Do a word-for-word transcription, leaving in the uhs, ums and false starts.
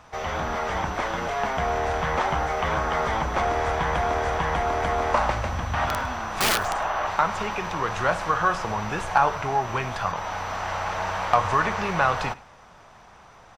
I'm taken through a dress rehearsal on this outdoor wind tunnel. A vertically mounted